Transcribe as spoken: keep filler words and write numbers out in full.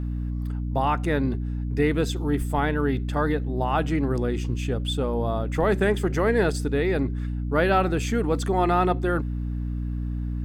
Bakken Davis Refinery Target Lodging relationship. So, uh, Troy, thanks for joining us today. And right out of the chute, what's going on up there?